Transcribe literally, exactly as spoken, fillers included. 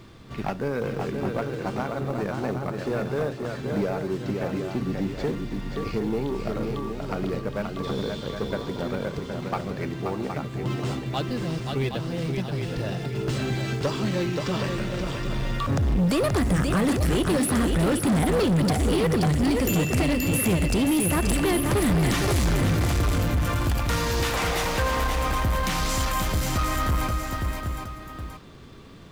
අද කතා කරන දෙයක් නෑ. පස්සේ අද ඩිආර් වෙච්ච කැඩිච්ච දිදිච්ච එහෙමෙන් අලිය එක පැත්තකට එක පැත්තකට පරණ ටෙලිෆෝන් එකක් අද රාත්‍රියේ දහයයි දහයයි දිනපතා අලුත් වීඩියෝ සහ ප්‍රවෘත්ති නැරඹීමට ඉහත බටන් එක ක්ලික් කර තිසියට ටීවී සබ්ස්ක්‍රයිබ් කරන්න.